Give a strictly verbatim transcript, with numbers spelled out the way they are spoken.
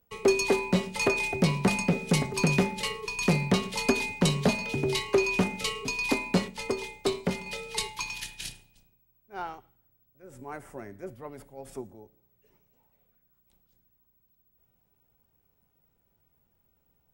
Now, this is my friend. This drum is called Sogo.